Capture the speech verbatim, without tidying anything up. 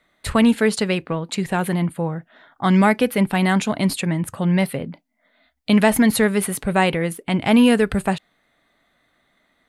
twenty-first of April, two thousand four, on markets and financial instruments called MiFID, investment services providers, and any other professional